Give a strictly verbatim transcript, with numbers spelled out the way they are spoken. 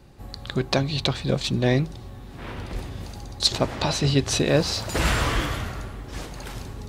Gut, danke ich doch wieder auf die Lane. Jetzt verpasse ich hier C S.